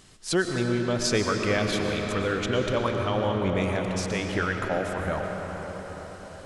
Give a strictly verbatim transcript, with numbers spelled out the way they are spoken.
Certainly we must save our gasoline, for there is no telling how long we may have to stay here and call for help.